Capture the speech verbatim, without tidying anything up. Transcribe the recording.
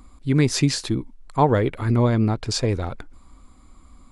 You may cease to. All right, I know I am not to say that.